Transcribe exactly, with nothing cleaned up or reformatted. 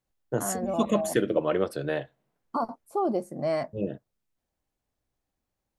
なんかあの、酸素カプセルとかもありますよね。あ、そうですね。ね。